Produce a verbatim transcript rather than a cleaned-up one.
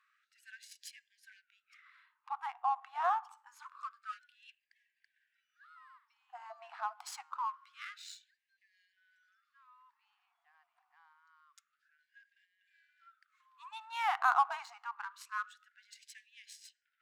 Ty zaraz się ciemno zrobi. Podaj obiad, zrób hot dogi. E, Michał, ty się kąpiesz? Nie, nie, nie, a obejrzyj, dobra, myślałam, że ty będziesz chciał jeść.